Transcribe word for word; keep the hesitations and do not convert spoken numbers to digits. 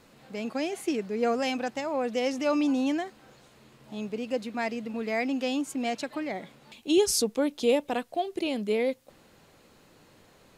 Bem conhecido. E eu lembro até hoje, desde eu menina, em briga de marido e mulher, ninguém se mete a colher. Isso porque, para compreender